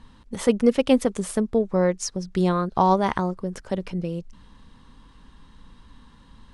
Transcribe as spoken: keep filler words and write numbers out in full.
The significance of the simple words was beyond all that eloquence could have conveyed.